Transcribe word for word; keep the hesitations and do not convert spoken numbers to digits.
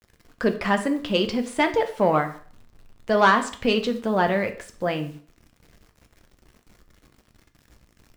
could Cousin Kate have sent it for? The last page of the letter explains.